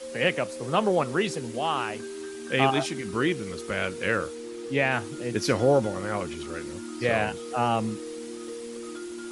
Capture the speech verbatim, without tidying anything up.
the hiccups. The number one reason why. Hey, at uh, least you can breathe in this bad air. Yeah. It's, it's a horrible on allergies right now. Yeah. So. Um,